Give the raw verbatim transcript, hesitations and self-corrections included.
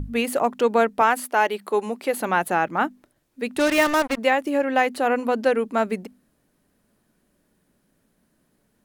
बीस अक्टोबर पाँच तारिकको मुख्य समाचारमा भिक्टोरियामा विद्यार्थीहरूलाई चरणबद्ध रूपमा विद्या